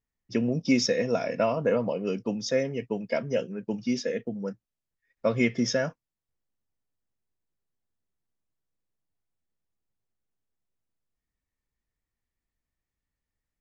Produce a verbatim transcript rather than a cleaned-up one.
Chung muốn chia sẻ lại đó để mà mọi người cùng xem và cùng cảm nhận, rồi cùng chia sẻ cùng mình. Còn Hiệp thì sao?